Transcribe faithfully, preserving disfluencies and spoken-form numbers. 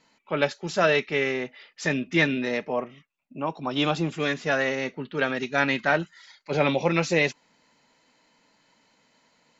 con la excusa de que se entiende por, ¿no? Como allí hay más influencia de cultura americana y tal, pues a lo mejor no se